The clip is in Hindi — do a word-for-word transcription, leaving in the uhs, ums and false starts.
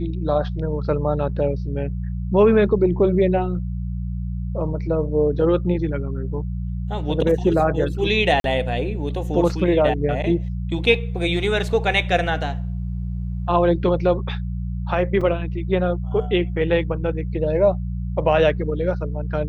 लास्ट में वो सलमान आता है उसमें, वो भी मेरे को बिल्कुल भी है ना, अ, मतलब जरूरत नहीं थी लगा मेरे को। हाँ वो तो मतलब ऐसी फोर्स ला दिया फोर्सफुली डाला है भाई, वो तो फोर्सफुली फोर्सफुली डाल डाला दिया है, कि क्योंकि यूनिवर्स को कनेक्ट करना था। हाँ, और एक तो मतलब हाइप भी बढ़ानी थी कि है ना, को हाँ एक पहले एक बंदा देख के जाएगा और बाद आके बोलेगा सलमान खान